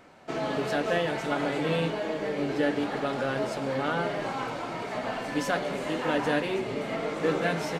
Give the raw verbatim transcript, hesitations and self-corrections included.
Objek wisata yang selama ini menjadi kebanggaan semua bisa dipelajari dengan